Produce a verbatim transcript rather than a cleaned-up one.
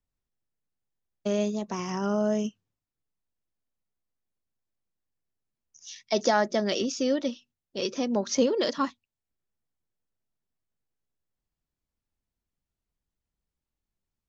Ê nha bà ơi. Ê, cho cho nghỉ xíu đi. Nghỉ thêm một xíu nữa thôi.